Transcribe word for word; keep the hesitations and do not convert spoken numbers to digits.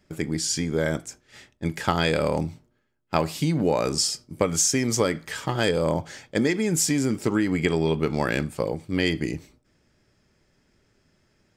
I think we see that in Kaio, how he was, but it seems like Kaio, and maybe in season three we get a little bit more info, maybe.